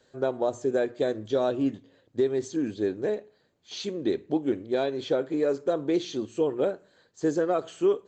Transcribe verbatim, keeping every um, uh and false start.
bahsederken cahil demesi üzerine şimdi bugün yani şarkıyı yazdıktan beş yıl sonra Sezen Aksu